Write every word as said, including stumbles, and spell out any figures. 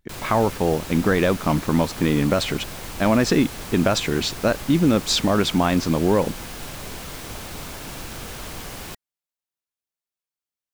powerful and great outcome for most Canadian investors. And when I say investors, that even the smartest minds in the world